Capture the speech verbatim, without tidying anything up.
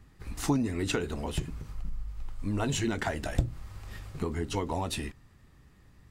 歡迎你出嚟同我選，唔撚選啊契弟。尤其再講一次。